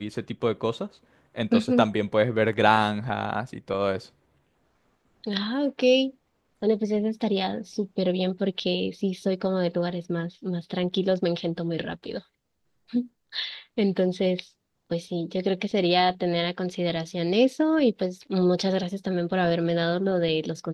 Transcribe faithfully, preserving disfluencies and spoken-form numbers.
y ese tipo de cosas. Entonces Ujú. también puedes ver granjas y todo eso. Ah, ok. Bueno, pues eso estaría súper bien porque sí soy como de lugares más, más tranquilos, me engento muy rápido. Entonces, pues sí, yo creo que sería tener a consideración eso y pues muchas gracias también por haberme dado lo de los